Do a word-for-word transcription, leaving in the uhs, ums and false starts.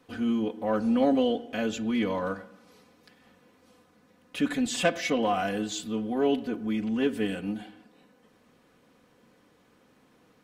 who are normal as we are to conceptualize the world that we live in